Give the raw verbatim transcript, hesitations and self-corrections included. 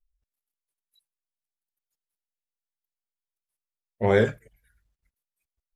Ouais.